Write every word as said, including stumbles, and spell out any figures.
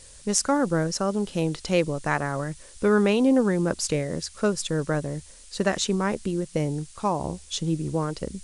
Miss Scarborough seldom came to table at that hour, but remained in a room upstairs, close to her brother, so that she might be within call should he be wanted.